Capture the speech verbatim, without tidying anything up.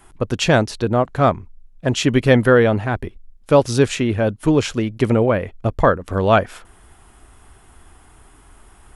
But the chance did not come, and she became very unhappy, felt as if she had foolishly given away a part of her life.